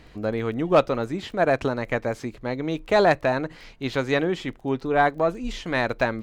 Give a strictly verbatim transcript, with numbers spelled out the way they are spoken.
mondani, hogy nyugaton az ismeretleneket eszik meg, még keleten és az ilyen ősibb kultúrákban az ismert